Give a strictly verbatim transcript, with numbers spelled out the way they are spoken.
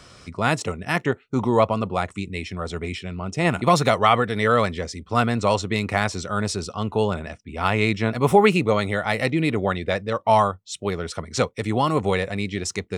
Gladstone, an actor who grew up on the Blackfeet Nation reservation in Montana. You've also got Robert De Niro and Jesse Plemons also being cast as Ernest's uncle and an F B I agent. And before we keep going here, I, I do need to warn you that there are spoilers coming. So if you want to avoid it, I need you to skip this